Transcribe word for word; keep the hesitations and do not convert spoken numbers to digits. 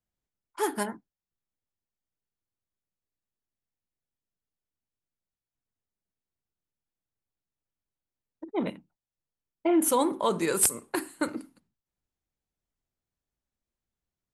Hı hı. Değil mi? En son o diyorsun.